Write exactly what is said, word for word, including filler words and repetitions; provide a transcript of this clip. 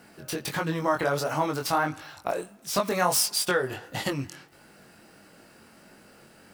to, to come to Newmarket. I was at home at the time. Uh, something else stirred in